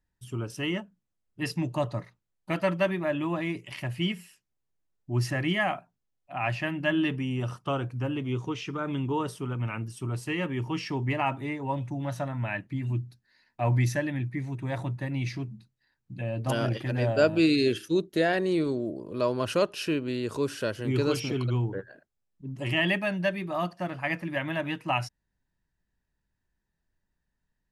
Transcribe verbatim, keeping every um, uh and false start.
الثلاثيه اسمه قطر. قطر ده بيبقى اللي هو ايه، خفيف وسريع، عشان ده اللي بيخترق، ده اللي بيخش بقى من جوه السل... من عند الثلاثيه، بيخش وبيلعب ايه واحد اتنين مثلا مع البيفوت، او بيسلم البيفوت وياخد تاني شوت دبل آه، يعني ده كده. بيشوت يعني، ولو ما شاطش بيخش، عشان كده بيخش اسمه لجوه. كارت. غالبا ده بيبقى اكتر الحاجات اللي بيعملها، بيطلع